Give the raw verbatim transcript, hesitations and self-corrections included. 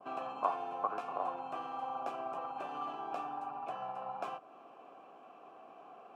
あ、あれか。